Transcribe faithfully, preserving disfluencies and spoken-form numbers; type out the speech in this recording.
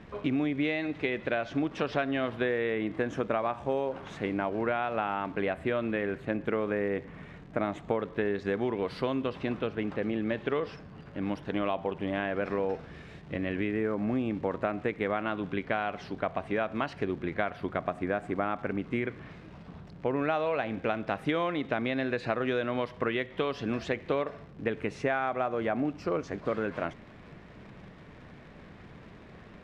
Y muy bien que tras muchos años de intenso trabajo se inaugura la ampliación del centro de transportes de Burgos. Son doscientos veinte mil metros, hemos tenido la oportunidad de verlo en el vídeo, muy importante, que van a duplicar su capacidad, más que duplicar su capacidad, y van a permitir, por un lado, la implantación y también el desarrollo de nuevos proyectos en un sector del que se ha hablado ya mucho, el sector del transporte.